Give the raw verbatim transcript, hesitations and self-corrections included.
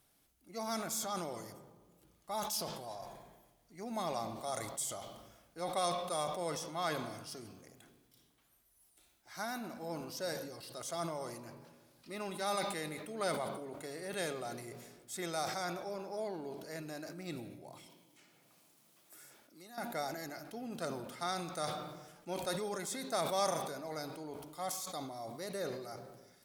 Johannes sanoi, katsokaa Jumalan karitsa, joka ottaa pois maailman synnin. Hän on se, josta sanoin, minun jälkeeni tuleva kulkee edelläni, sillä hän on ollut ennen minua. Minäkään en tuntenut häntä, mutta juuri sitä varten olen tullut kastamaan vedellä,